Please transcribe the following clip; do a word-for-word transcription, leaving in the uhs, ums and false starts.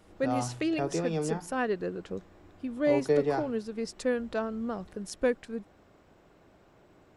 When Rồi, his feelings had subsided a little, he raised okay the chưa? corners of his turned down mouth and spoke to the